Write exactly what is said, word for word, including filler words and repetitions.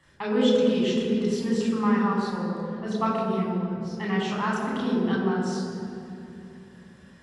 I wish De Guiche to be dismissed from my household, as Buckingham was, and I shall ask the king unless